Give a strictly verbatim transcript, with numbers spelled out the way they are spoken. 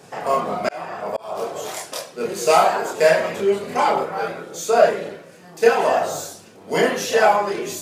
on the Mount of Olives, the disciples came to him privately, saying, Tell us, when shall these